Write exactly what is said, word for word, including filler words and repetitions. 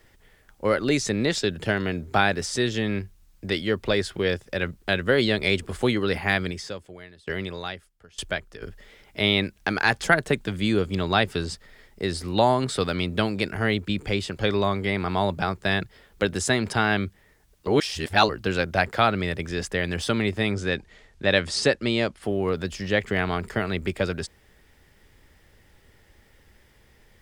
or at least initially determined by a decision that you're placed with at a at a very young age before you really have any self-awareness or any life perspective. And um, I try to take the view of, you know, life is is long, so I mean, don't get in a hurry, be patient, play the long game. I'm all about that. But at the same time, there's a dichotomy that exists there, and there's so many things that, that have set me up for the trajectory I'm on currently because of this.